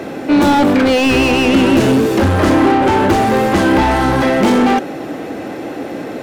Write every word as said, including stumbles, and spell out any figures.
Love me.